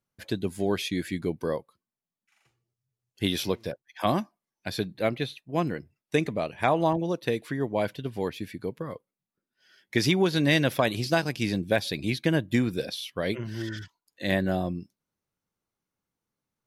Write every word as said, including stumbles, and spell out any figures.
to divorce you if you go broke. He just looked at me. Huh? I said, I'm just wondering. Think about it. How long will it take for your wife to divorce you if you go broke? Because he wasn't in a fight. He's not like he's investing. He's going to do this, right? Mm-hmm. And um,